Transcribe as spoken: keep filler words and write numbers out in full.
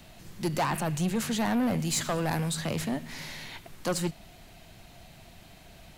de data die we verzamelen en die scholen aan ons geven, dat we